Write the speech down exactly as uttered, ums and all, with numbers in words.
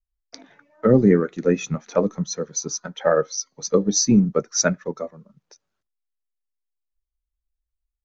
Earlier regulation of telecom services and tariffs was overseen by the central government.